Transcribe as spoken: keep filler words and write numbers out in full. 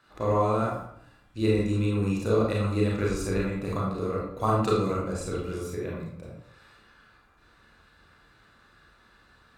parola viene diminuito e non viene preso seriamente quanto, dovre- quanto dovrebbe essere preso seriamente.